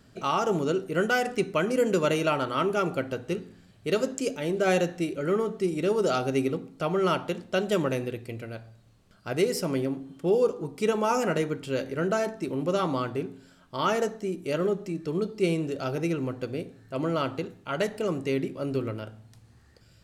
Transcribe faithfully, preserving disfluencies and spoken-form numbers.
ஆறு முதல் இரண்டாயிரத்தி பன்னிரெண்டு வரையிலான நான்காம் கட்டத்தில் இருபத்தி ஐந்தாயிரத்தி எழுநூற்றி இருபது அகதிகளும் தமிழ்நாட்டில் தஞ்சமடைந்திருக்கின்றனர். அதே சமயம் போர் உக்கிரமாக நடைபெற்ற இரண்டாயிரத்தி ஒன்பதாம் ஆண்டில் ஆயிரத்தி இரநூத்தி தொண்ணூற்றி ஐந்து அகதிகள் மட்டுமே தமிழ்நாட்டில் அடைக்கலம் தேடி வந்துள்ளனர்.